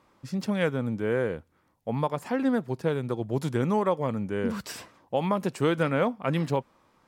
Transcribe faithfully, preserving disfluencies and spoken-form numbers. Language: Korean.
신청해야 되는데 엄마가 살림에 보태야 된다고 모두 내놓으라고 하는데 모두. 엄마한테 줘야 되나요? 아니면 저